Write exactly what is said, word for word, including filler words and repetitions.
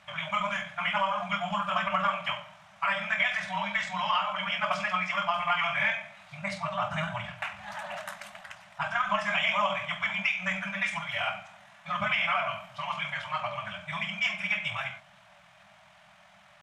இப்படி உங்களுக்கு வந்து நம்ம என்ன வாங்குறோம் உங்களுக்கு ஒவ்வொரு தரப்பு மட்டும் தான் முக்கியம். ஆனா இந்த கேட்ஸ் ஸ்கூலோ இங்கிலீஷ் ஸ்கூலோ ஆரோக்கியம் என்ன பர்சன்டேஜ் வாங்கி எவ்வளவு பாஸ் பண்றாங்க வந்து இங்கிலீஷ் ஸ்கூல்ல அத்தனை பேர் போறீங்க. அத்தனை பேர் போறீங்க ஐயா எவ்வளவு வருது எப்ப இந்த இந்த இந்த இங்கிலீஷ் ஸ்கூல் இல்லையா இதோட பேர் என்ன சொல்ல சொல்லி சொன்னா பார்க்க மாட்டேன். இது வந்து இந்தியன் கிரிக்கெட் டீம் மாதிரி